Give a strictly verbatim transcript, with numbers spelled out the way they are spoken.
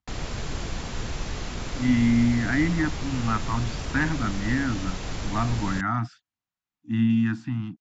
E aí ele ia para uma tal de Serra da Mesa, lá no Goiás, e assim,